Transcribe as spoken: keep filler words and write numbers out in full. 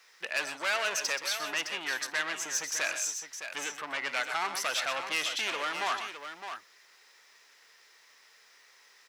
as well as tips for making your experiments a success. Visit promega dot com slash hello P H D to learn more.